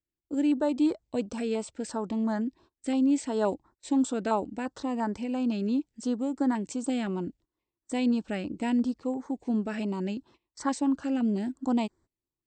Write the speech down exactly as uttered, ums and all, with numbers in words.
ओरैबायदि अध्यादेश फोसावदोंमोन, जायनि सायाव संसदआव बाथ्रा दान्थेलायनायनि जेबो गोनांथि जायामोन, जायनिफ्राय गान्धीखौ हुकुम बाहायनानै सासन खालामनो गनायथि होदोंमोन।